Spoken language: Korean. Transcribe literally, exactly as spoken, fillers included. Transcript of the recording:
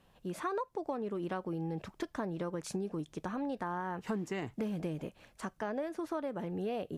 이 산업보건의로 일하고 있는 독특한 이력을 지니고 있기도 합니다. 현재? 네네네. 작가는 소설의 말미에 이